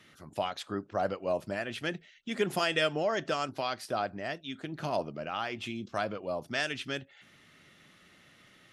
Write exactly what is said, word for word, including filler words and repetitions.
From Fox Group Private Wealth Management. You can find out more at don fox dot net. You can call them at I G Private Wealth Management.